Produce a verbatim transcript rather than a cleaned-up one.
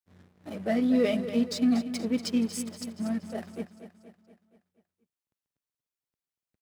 I value engaging activities that involve effort.